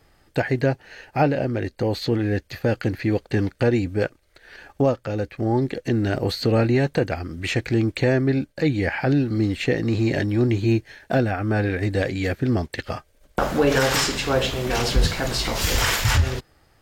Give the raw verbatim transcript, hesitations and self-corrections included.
المتحدة على أمل التوصل إلى اتفاق في وقت قريب. وقالت وونغ إن أستراليا تدعم بشكل كامل أي حل من شأنه أن ينهي الأعمال العدائية في المنطقة.